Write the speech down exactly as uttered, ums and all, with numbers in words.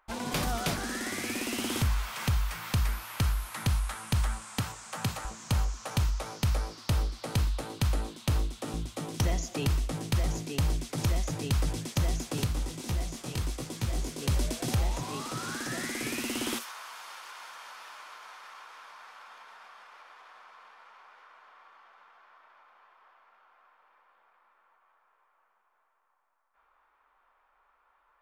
Zesty, zesty, zesty, zesty, zesty, zesty, zesty, zesty.